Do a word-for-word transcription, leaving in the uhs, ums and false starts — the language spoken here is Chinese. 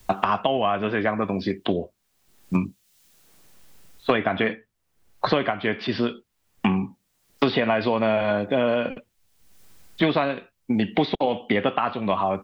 打斗啊这些这样的东西多，嗯，所以感觉，所以感觉其实，嗯，之前来说呢，呃，就算你不说别的大众都好，